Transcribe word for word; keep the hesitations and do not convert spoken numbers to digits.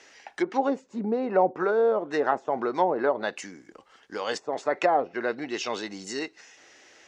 que pour estimer l'ampleur des rassemblements et leur nature. Le restant saccage de l'avenue des Champs-Élysées